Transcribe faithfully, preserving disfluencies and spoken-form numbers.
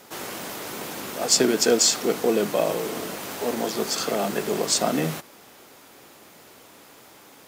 ასევე წელს გვეყოლება ორმოცდათხრამე დოლარსანი.